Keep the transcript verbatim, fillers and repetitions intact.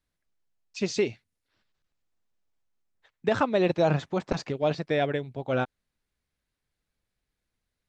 Sí, sí. Déjame leerte las respuestas que igual se te abre un poco la...